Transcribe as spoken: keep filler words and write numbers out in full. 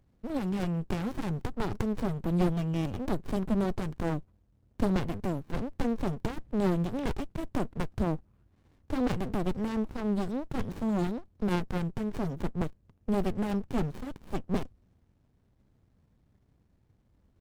Hành hành kéo giảm tốc độ tăng trưởng của nhiều ngành nghề lĩnh vực trên quy mô toàn cầu. Thương mại điện tử vẫn tăng trưởng tốt nhờ những lợi ích thiết thực đặc thù. Thương mại điện tử Việt Nam không những thuận xu hướng mà còn tăng trưởng vượt bậc nhờ Việt Nam kiểm soát dịch bệnh.